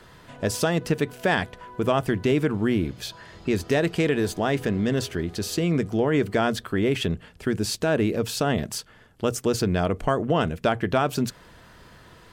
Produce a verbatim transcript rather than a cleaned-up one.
as Scientific Fact with author David Reeves. He has dedicated his life and ministry to seeing the glory of God's creation through the study of science. Let's listen now to part one of Doctor Dobson's